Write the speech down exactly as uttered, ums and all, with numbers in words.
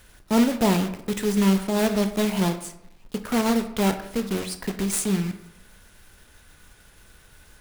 On the bank, which was now far above their heads, a crowd of dark figures could be seen.